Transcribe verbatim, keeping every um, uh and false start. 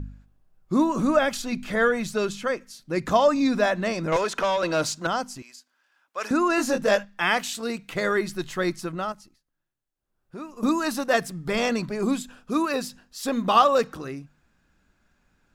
Who, who actually carries those traits? They call you that name. They're always calling us Nazis. But who is it that actually carries the traits of Nazis? Who, who is it that's banning people? Who's, who is symbolically